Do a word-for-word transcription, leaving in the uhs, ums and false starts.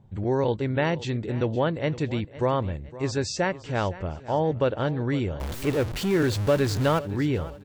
world imagined in the one entity, Brahman, is a satkalpa, all but unreal, it appears but is not real.